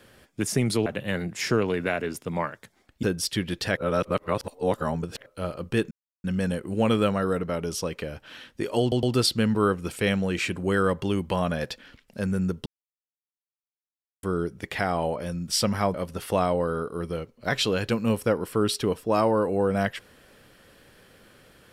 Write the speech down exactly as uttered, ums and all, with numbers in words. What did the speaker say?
This seems odd, and surely that is the mark. That's to detect that. I'll walk around with uh, a bit in a minute. One of them I read about is like a, the oldest member of the family should wear a blue bonnet, and then the for the cow, and somehow of the flower or the, actually, I don't know if that refers to a flower or an actual